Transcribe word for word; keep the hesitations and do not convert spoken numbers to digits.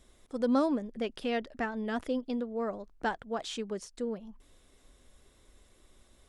For the moment, they cared about nothing in the world but what she was doing.